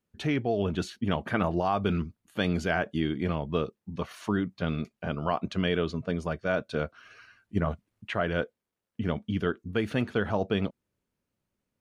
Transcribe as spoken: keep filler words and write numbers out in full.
table and just, you know, kind of lobbing things at you, you know, the, the fruit and, and rotten tomatoes and things like that to, you know, try to, you know, either they think they're helping